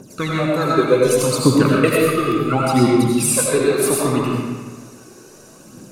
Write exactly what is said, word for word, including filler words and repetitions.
L'oriental de la distance focale F et l'anti-optique s'appelle focométrie.